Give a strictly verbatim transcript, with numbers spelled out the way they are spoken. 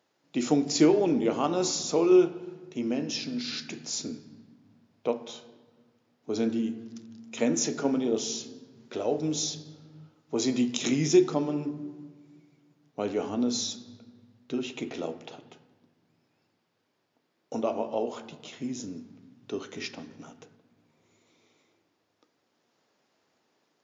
Die Funktion, Johannes soll die Menschen stützen. Dort, wo sie an die Grenze kommen ihres Glaubens, wo sie in die Krise kommen, weil Johannes durchgeglaubt hat und aber auch die Krisen durchgestanden hat.